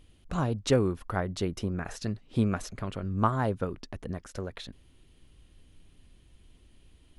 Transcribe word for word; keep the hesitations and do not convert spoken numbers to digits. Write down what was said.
"By Jove," cried J T Maston, "he mustn't count on my vote at the next election."